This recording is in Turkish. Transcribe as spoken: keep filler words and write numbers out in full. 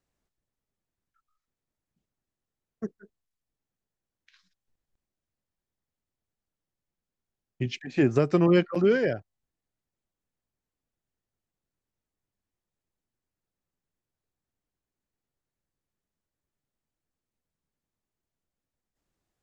Hiçbir şey. Zaten o yakalıyor ya.